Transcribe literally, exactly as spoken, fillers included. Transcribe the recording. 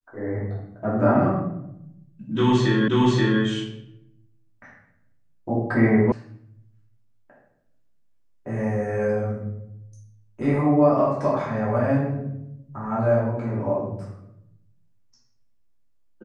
اوكي، ابدا انا. دوس يا دوس يا باشا. اوكي بص. آه... ايه هو ابطأ حيوان على وجه الارض؟